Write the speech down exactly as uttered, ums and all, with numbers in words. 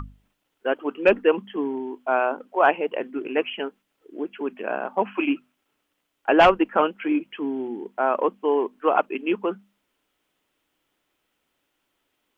that would make them to uh, go ahead and do elections, which would uh, hopefully allow the country to uh, also draw up a new constitution